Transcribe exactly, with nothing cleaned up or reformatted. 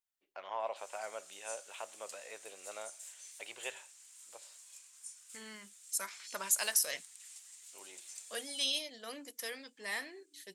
انا هعرف اتعامل بيها لحد ما ابقى قادر ان انا اجيب غيرها بس. امم صح. طب هسألك سؤال، قولي لي. قول لي long term plan في